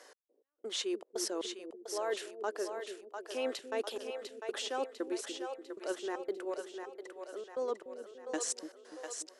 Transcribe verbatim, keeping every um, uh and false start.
She also she large flock of came to my came to my shelter beside of mounted dwarf of little nest.